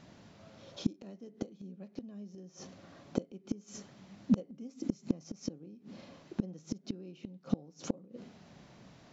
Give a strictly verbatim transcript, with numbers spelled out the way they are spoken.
He added that he recognizes that it is that this is necessary when the situation calls for it.